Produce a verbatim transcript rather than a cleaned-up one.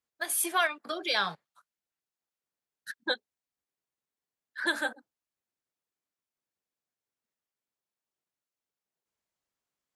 那西方人不都这样吗？